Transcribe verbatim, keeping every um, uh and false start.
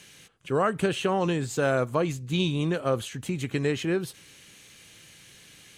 Gerard Cauchon is uh, Vice Dean of Strategic Initiatives.